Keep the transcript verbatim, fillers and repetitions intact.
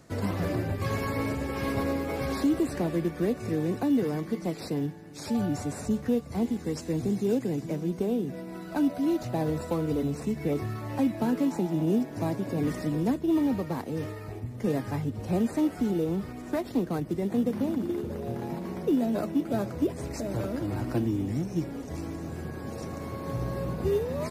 She discovered a breakthrough in underarm protection. She uses Secret antiperspirant and deodorant every day. Ang pH balance formula ni Secret ay bagay sa unique body chemistry nating mga babae. Kaya kahit tense ang feeling, fresh and confident ang dating. Wala nga akong practice. Start ka nga kanina eh.